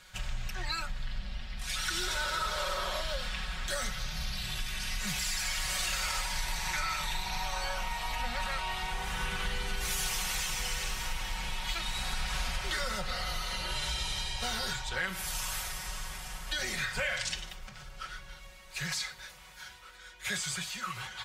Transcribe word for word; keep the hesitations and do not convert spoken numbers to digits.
Sam? Sam! Cass. Cass, is that you?